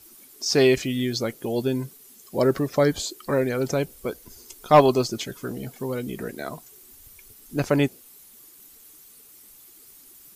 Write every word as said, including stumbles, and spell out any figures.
say if you use like golden waterproof pipes or any other type, but cobble does the trick for me for what I need right now. And if I need